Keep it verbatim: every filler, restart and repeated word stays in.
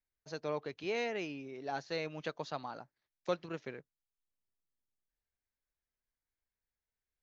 hace todo lo que quiere y le hace muchas cosas malas. ¿Cuál tú prefieres?